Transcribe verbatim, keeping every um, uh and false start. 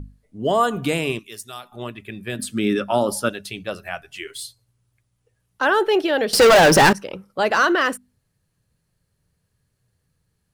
One game is not going to convince me that all of a sudden a team doesn't have the juice. I don't think you understood what I was asking. Like, I'm asking